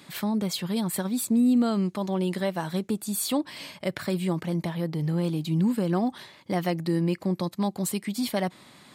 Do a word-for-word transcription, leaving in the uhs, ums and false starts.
afin d'assurer un service minimum pendant les grèves à répétition prévues en pleine période de Noël et du Nouvel An. La vague de mécontentement consécutif à la